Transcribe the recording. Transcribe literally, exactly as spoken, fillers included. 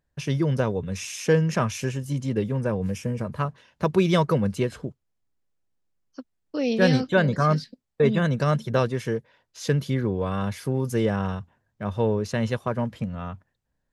是用在我们身上，实实际际的用在我们身上，它它不一定要跟我们接触。不一就像你就定要跟像你刚刚我接触。对，就嗯。像你刚刚提到就是身体乳啊、梳子呀，然后像一些化妆品啊。